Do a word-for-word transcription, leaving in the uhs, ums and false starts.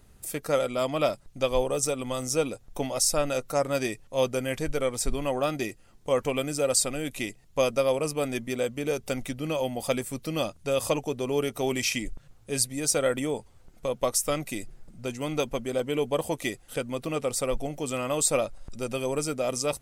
فکر له امله دغه ورځ لمانځل کوم اسانه کار نه دی او د نیټې د رسیدونه وړاندې په ټولنیزو رسنیو کې په دغه ورځ باندې بیلابیل تنقیدونه او مخالفتونه د خلکو د لوري کولی شي. اس بي اس رادیو په پاکستان کې د ژوند په بیلابیلو برخو کې خدمتونه تر سره کوونکو زنانو سره د دغه ورځ د ارزښت